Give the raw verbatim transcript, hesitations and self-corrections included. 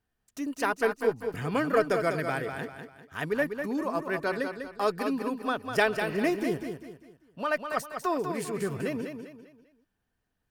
चिनचापेलको भ्रमण रद्द गर्ने बारेमा हामीलाई टुर अपरेटरले अग्रिम रूपमा जानकारी नै दिए। मलाई कस्तो रिस उठ्यो भने नि।